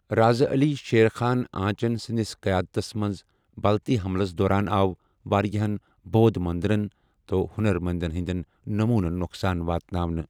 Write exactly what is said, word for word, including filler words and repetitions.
رازٕ علی شیر خان آنچن سٕنٛدِس قیادتس منٛز بلتی حملس دوران آو واریاہن بودھ مندرن تہٕ ہُنر مندن ہٕنٛدٮ۪ن نموٗنن نۄقصان واتناونہٕ۔